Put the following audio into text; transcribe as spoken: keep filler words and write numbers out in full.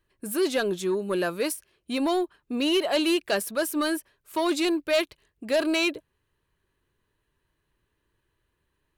زٕ جنگجو مُلوِث یِمو میر علی قصبس منٛز فوجین پیٹھ گرنیڈ۔